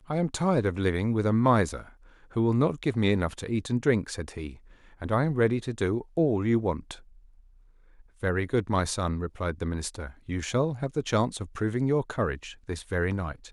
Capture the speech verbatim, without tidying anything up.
"I am tired of living with a miser who will not give me enough to eat and drink," said he, "and I am ready to do all you want." "Very good, my son," replied the minister. "You shall have the chance of proving your courage this very night.